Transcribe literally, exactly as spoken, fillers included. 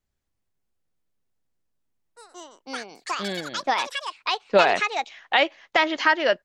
嗯嗯，对，哎，对，他这个，哎，但是他这个